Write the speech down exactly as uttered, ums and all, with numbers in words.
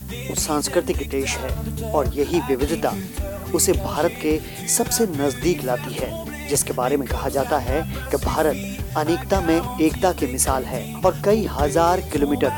वो सांस्कृतिक देश है और यही विविधता उसे भारत के सबसे नजदीक लाती है, जिसके बारे में कहा जाता है कि भारत अनेकता में एकता की मिसाल है और कई हजार किलोमीटर